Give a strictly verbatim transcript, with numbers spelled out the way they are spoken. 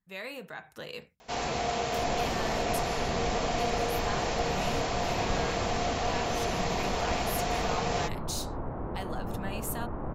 very abruptly. And I loved myself.